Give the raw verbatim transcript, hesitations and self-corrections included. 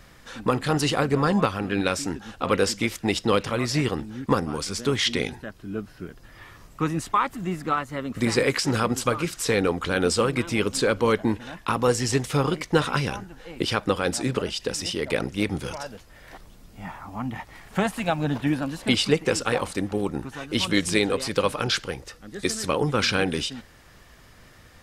Man kann sich allgemein behandeln lassen, aber das Gift nicht neutralisieren. Man muss es durchstehen. Diese Echsen haben zwar Giftzähne, um kleine Säugetiere zu erbeuten, aber sie sind verrückt nach Eiern. Ich habe noch eins übrig, das ich ihr gern geben würde. Ich lege das Ei auf den Boden. Ich will sehen, ob sie darauf anspringt. Ist zwar unwahrscheinlich,